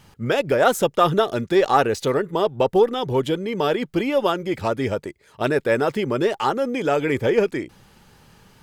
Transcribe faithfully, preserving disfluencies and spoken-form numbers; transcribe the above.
મેં ગયા સપ્તાહના અંતે આ રેસ્ટોરન્ટમાં બપોરના ભોજનની મારી પ્રિય વાનગી ખાધી હતી અને તેનાથી મને આનંદની લાગણી થઈ હતી.